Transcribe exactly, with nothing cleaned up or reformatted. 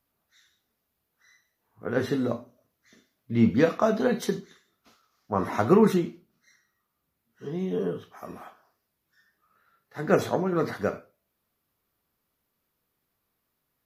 علاش لا؟ ليبيا قادرة تشد، ما نحقروش، يعني سبحان الله. تحقرش عمرك ما تحقر.